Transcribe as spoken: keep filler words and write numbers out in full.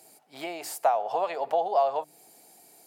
jej stav. Hovorí o Bohu, ale hovorí